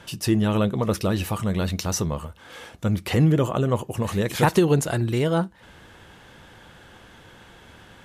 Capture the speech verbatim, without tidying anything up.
ich zehn Jahre lang immer das gleiche Fach in der gleichen Klasse mache, dann kennen wir doch alle noch auch noch Lehrkräfte. Ich hatte übrigens einen Lehrer,